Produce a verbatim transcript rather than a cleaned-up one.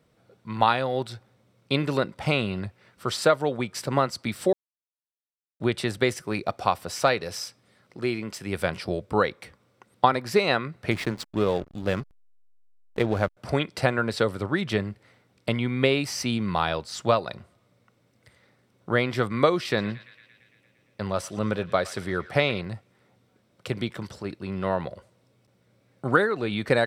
mild, indolent pain for several weeks to months before, which is basically apophysitis, leading to the eventual break. On exam, patients will limp, they will have point tenderness over the region, and you may see mild swelling. Range of motion, unless limited by severe pain, can be completely normal. Rarely you can actually